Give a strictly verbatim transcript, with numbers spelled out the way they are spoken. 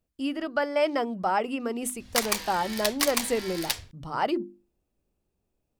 ಇದ್ರ ಬಲ್ಲೇ ನಂಗ್ ಬಾಡ್ಗಿ ಮನಿ ಸಿಗ್ತದಂತ ನಂಗನಸಿರ್ಲಿಲ್ಲಾ, ಭಾರಿ